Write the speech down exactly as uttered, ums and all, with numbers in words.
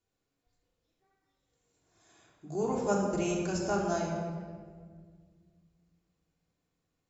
гуров андрей костанай